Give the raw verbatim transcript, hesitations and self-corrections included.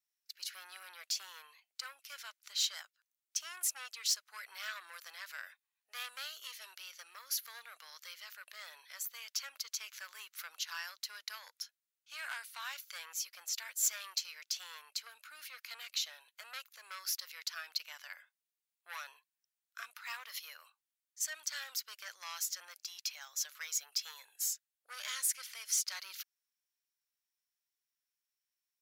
It's between you and your teen. Don't give up the ship. Teens need your support now more than ever. They may even be the most vulnerable they've ever been as they attempt to take the leap from child to adult. Here are five things you can start saying to your teen to improve your connection and make the most of your time together. one. I'm proud of you. Sometimes we get lost in the details of raising teens. We ask if they've studied